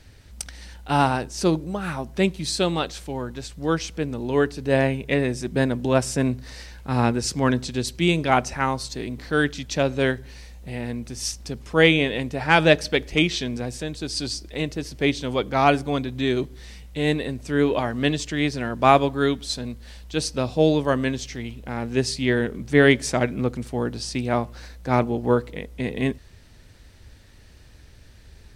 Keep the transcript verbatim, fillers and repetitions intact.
Uh, so, wow, thank you so much for just worshiping the Lord today. It has been a blessing uh, this morning to just be in God's house, to encourage each other, and to, to pray and, and to have expectations. I sense this is anticipation of what God is going to do in and through our ministries and our Bible groups and just the whole of our ministry uh, this year. I'm very excited and looking forward to see how God will work in, in